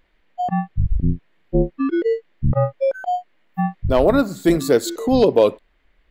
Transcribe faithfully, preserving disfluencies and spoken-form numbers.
Now, one of the things that's cool about